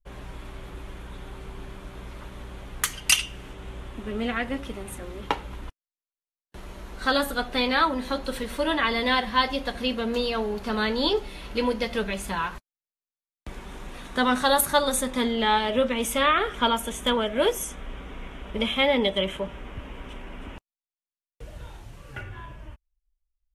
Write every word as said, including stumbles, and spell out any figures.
بملعقة كده نسوي. خلاص غطيناه ونحطه في الفرن على نار هادية تقريبا مية وثمانين لمدة ربع ساعة. طبعا خلاص خلصت الربع ساعة، خلاص استوى الرز، ودحين نغرفه.